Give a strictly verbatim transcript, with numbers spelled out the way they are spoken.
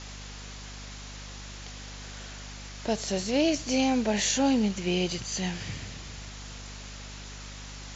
под созвездием большой медведицы